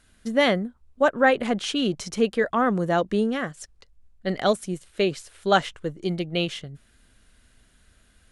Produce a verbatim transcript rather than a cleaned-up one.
Then, what right had she to take your arm without being asked? And Elsie's face flushed with indignation.